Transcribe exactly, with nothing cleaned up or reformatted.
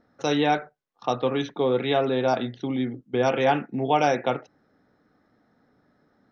Migratzaileak jatorrizko herrialdera itzuli beharrean mugara ekartzen dira.